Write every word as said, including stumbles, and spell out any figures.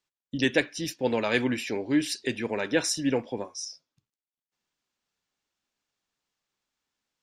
Il est actif pendant la Révolution russe et durant la guerre civile en province.